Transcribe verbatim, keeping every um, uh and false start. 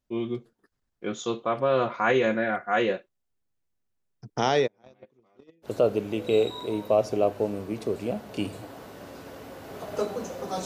Tudo. Eu só tava Raia, né? A Raia. Raia तथा दिल्ली के कई पास इलाकों में भी चोरियां की हैं। अब तक कुछ पता